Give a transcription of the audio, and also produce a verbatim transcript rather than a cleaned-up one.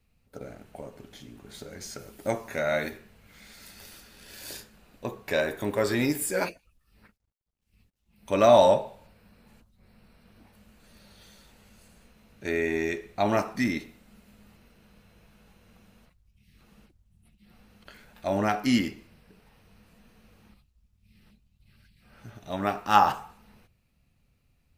tre, quattro, cinque, sei, sette. Ok. Ok, con cosa inizia? Con la O? E ha una T, ha una I, ha una A,